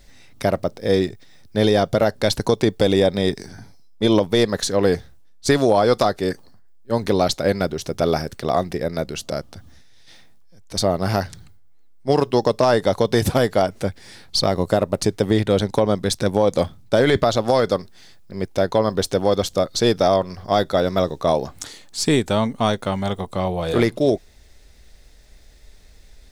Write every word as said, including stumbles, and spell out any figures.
Kärpät ei neljää peräkkäistä kotipeliä, niin milloin viimeksi oli sivua jotakin jonkinlaista ennätystä tällä hetkellä, anti-ennätystä, että, että saa nähdä, murtuuko taika, kotitaika, että saako Kärpät sitten vihdoin sen kolmen pisteen voiton, tai ylipäänsä voiton, nimittäin kolmen pisteen voitosta, siitä on aikaa jo melko kauan. Siitä on aikaa melko kauan. Ja yli kuu.